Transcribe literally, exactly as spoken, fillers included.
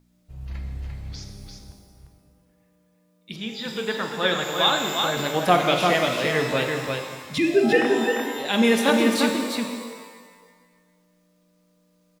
He's just a different player. Like a lot of these players, like we'll talk about Shaman later, but but I mean, it's nothing too